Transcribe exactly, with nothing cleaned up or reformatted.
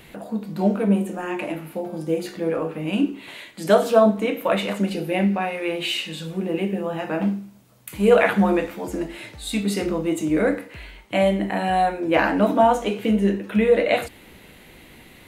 goed donker mee te maken en vervolgens deze kleur eroverheen. Dus dat is wel een tip voor als je echt met je vampire-ish zwoele lippen wil hebben. Heel erg mooi met bijvoorbeeld een super simpel witte jurk. En um, ja, nogmaals, ik vind de kleuren echt